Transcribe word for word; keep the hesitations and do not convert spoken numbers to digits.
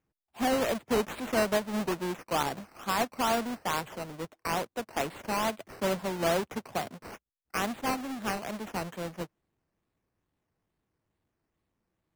Hey, it's Paige DeSoba from Busy Squad. High-quality fashion without the price tag, say hello to Quince. I'm shopping high-end essentials with